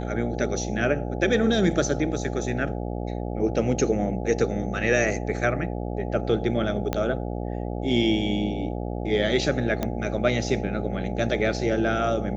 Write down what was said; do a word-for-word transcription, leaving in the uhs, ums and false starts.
A mí me gusta cocinar. También uno de mis pasatiempos es cocinar. Me gusta mucho como esto como manera de despejarme, de estar todo el tiempo en la computadora. Y, y a ella me, la, me acompaña siempre, ¿no? Como le encanta quedarse ahí al lado, me